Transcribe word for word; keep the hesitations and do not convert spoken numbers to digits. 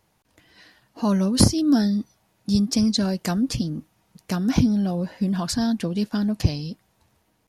何老師問現正在錦田錦慶路勸學生早啲返屋企